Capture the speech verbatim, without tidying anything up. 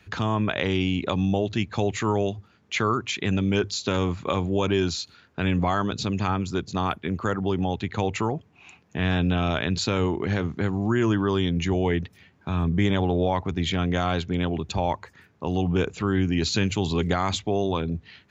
become a, a multicultural church in the midst of, of what is an environment sometimes that's not incredibly multicultural. And uh, and so have, have really, really enjoyed um, being able to walk with these young guys, being able to talk a little bit through the essentials of the gospel and